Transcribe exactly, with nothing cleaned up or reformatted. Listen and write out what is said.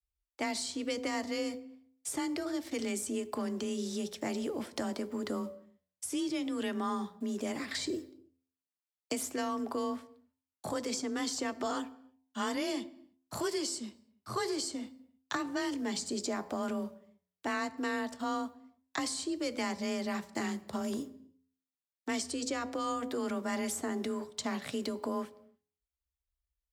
در شیب دره صندوق فلزی گنده‌ای یکوری افتاده بود و زیر نور ماه می درخشید. اسلام گفت خودشه مشتی جبار؟ آره خودشه خودشه. اول مشتی جبار و بعد مردها از شیب دره رفتند پایین. مشتی جبار دور و بر صندوق چرخید و گفت